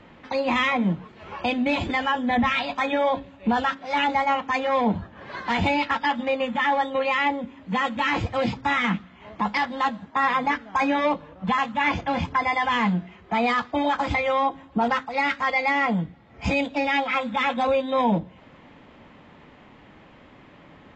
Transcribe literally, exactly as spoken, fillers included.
Imbis na magdadai kayo, mamakla na lang kayo. Kasi kapag niligawan mo yan, gagastos ka. Kapag nag-anak kayo, gagastos ka na naman. Kaya kung ako sa'yo, mamakla ka na lang. Simple lang ang gagawin mo.